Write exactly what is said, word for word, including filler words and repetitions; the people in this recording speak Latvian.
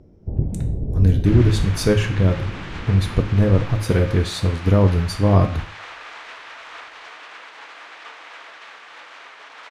Man ir divdesmit seši gadi, un es pat nevaru atcerēties savas draudzenes vārdu.